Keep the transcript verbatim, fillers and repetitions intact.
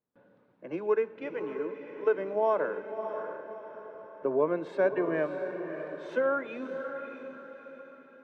and he would have given you living water." The woman said to him, "Sir, you